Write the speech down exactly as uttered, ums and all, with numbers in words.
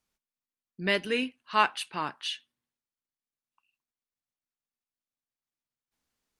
Medley Hotchpotch